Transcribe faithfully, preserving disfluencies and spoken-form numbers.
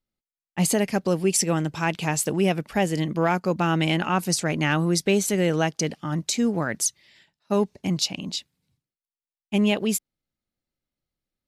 I said a couple of weeks ago on the podcast that we have a president, Barack Obama, in office right now who is basically elected on two words, hope and change. And yet we